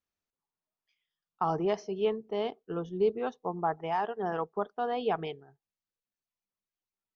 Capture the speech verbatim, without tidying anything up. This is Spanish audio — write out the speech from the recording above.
Al día siguiente, los libios bombardearon el aeropuerto de Yamena.